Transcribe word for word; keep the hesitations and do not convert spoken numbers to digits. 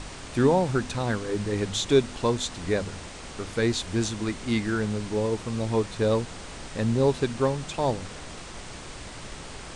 Through all her tirade, they had stood close together, her face visibly eager in the glow from the hotel, and Milt had grown taller.